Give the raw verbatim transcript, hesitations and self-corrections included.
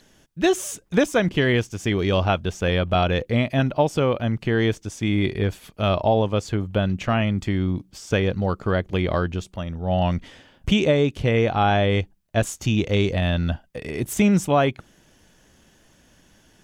This, this I'm curious to see what you'll have to say about it. And, and also, I'm curious to see if uh, all of us who've been trying to say it more correctly are just plain wrong. P A K I S T A N. It seems like